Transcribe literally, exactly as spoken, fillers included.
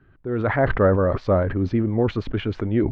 There is a hack driver outside who is even more suspicious than you.